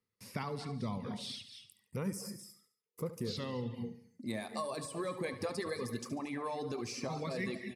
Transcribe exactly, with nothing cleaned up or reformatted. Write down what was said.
thousand dollars. Nice. Fuck yeah. So yeah. Oh, just real quick, Dante Wright was the twenty-year-old that was shot. Oh, was by he? The,